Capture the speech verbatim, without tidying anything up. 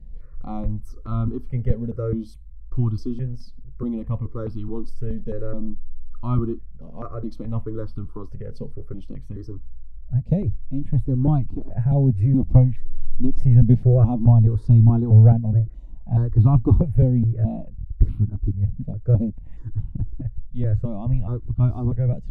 And um, if you can get rid of those poor decisions, bring in a couple of players that he wants to, then um, I would I'd expect nothing less than for us to get a top four finish next season. Okay, interesting. Mike, how would you approach next season before I have my little say, my little rant on it? Because uh, I've got a very uh, different opinion. But go ahead. Yeah, so I mean, I, I, I would go back to